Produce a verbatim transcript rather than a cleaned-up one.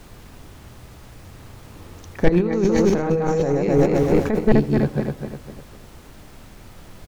Колючая страна Совета копейки.